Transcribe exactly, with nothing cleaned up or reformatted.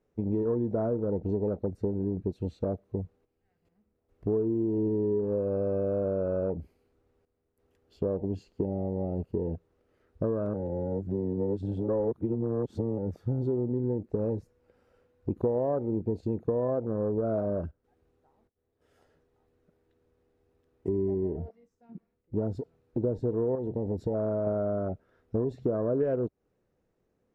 quindi Holy Dive hanno preso quella canzone lì, mi piace un sacco. Poi eh, so come si chiama anche, vabbè, no, sono mille in testa. I corno, mi piacciono i corno, vabbè. E Guns Guns N' Roses quando faceva, come si chiama? Lì ero